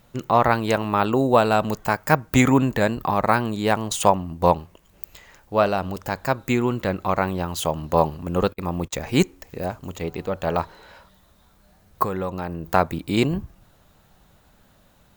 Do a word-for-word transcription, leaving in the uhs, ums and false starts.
orang yang malu, wala mutakabbirun dan orang yang sombong. Wala mutakabbirun dan orang yang sombong. Menurut Imam Mujahid, ya, Mujahid itu adalah golongan tabi'in.